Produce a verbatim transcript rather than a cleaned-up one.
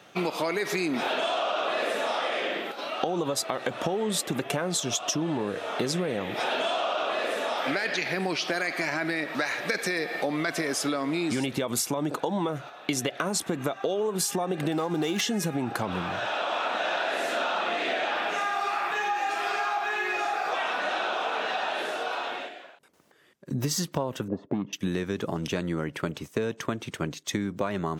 All of us are opposed to the cancer's tumor, Israel. Unity of Islamic Ummah is the aspect that all of Islamic denominations have in common. This is part of the speech delivered on January twenty-third, twenty twenty-two by Imam